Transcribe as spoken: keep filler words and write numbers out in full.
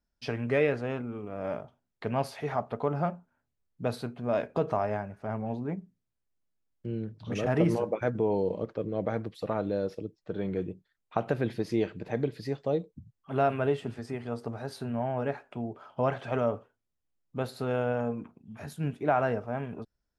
شرنجاية زي القناة الصحيحة بتاكلها، بس بتبقى قطع يعني، فاهم قصدي؟ مم. مش انا اكتر نوع هريسة. بحبه اكتر نوع بحبه بصراحه اللي هي سلطه الرنجه دي. حتى في الفسيخ، بتحب الفسيخ طيب؟ لا ماليش في الفسيخ يا اسطى، بحس ان هو ريحته هو ريحته حلوة أوي، بس آه، بحس انه تقيل عليا، فاهم؟